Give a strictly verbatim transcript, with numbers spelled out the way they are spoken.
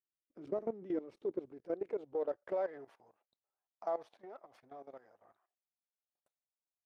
Es va rendir a les tropes britàniques vora Klagenfurt, Àustria al final de la guerra.